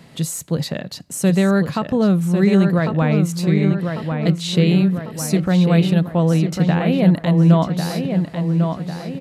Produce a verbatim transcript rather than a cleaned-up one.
just split it. So just there are a couple it. of so really great couple ways to really great ways achieve really superannuation equality today and, and not and, and not